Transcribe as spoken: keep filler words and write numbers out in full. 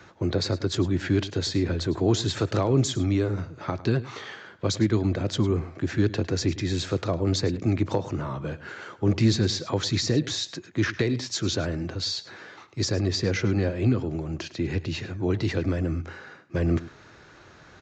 Und das hat dazu geführt, dass sie also großes Vertrauen zu mir hatte, was wiederum dazu geführt hat, dass ich dieses Vertrauen selten gebrochen habe. Und dieses auf sich selbst gestellt zu sein, das ist eine sehr schöne Erinnerung und die hätte ich, wollte ich halt meinem, meinem